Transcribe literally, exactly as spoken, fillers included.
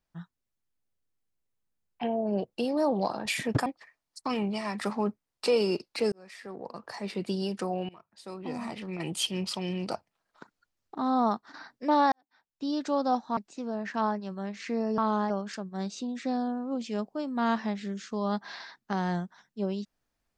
啊，哦，因为我是刚放假之后，这这个是我开学第一周嘛，所以我觉得还哦是蛮轻松的。哦，那第一周的话，基本上你们是要有什么新生入学会吗？还是说，嗯、有一